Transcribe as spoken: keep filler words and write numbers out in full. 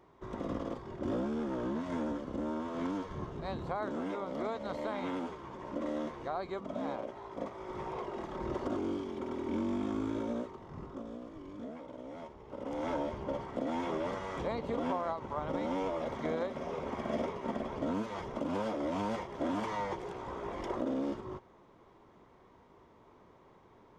Man, the tires are doing good in the sand. Gotta give them that. They ain't too far out in front of me. That's good.